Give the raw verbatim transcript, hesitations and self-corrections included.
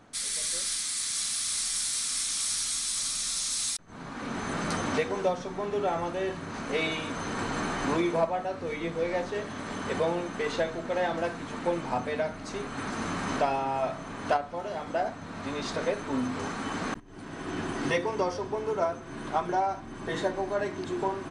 দেখুন দর্শক বন্ধুরা, আমাদের এই রুই ভাপাটা তৈরি হয়ে গেছে এবং প্রেসার কুকারে আমরা কিছুক্ষণ ভাপে রাখছি, তা তারপরে আমরা জিনিসটাকে তুলব। দেখুন দর্শক বন্ধুরা, আমরা প্রেসার কুকারে কিছুক্ষণ